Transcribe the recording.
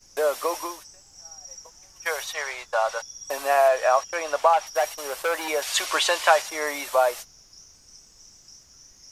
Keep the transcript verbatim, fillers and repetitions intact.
the Goku Sentai series, uh, the, and that I'll show you in the box is actually the thirtieth Super Sentai series by